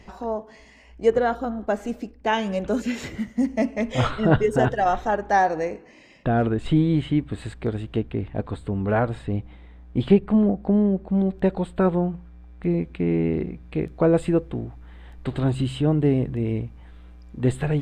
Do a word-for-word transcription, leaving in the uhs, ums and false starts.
Yo trabajo en Pacific Time, entonces empiezo a trabajar tarde. Tarde, sí, sí, pues es que ahora sí que hay que acostumbrarse. ¿Y qué, cómo, cómo, cómo te ha costado? ¿Qué, qué, qué, cuál ha sido tu, tu transición de, de, de estar ahí